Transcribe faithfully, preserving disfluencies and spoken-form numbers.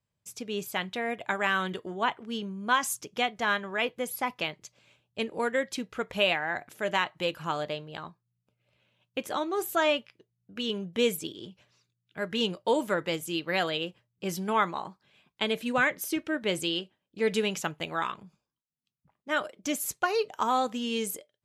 to be centered around what we must get done right this second in order to prepare for that big holiday meal. It's almost like being busy, or being over busy really, is normal. And if you aren't super busy, you're doing something wrong. Now, despite all these